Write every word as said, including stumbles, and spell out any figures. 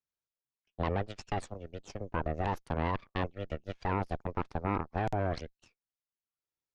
La modification du bitume par des élastomères induit des différences de comportement rhéologique.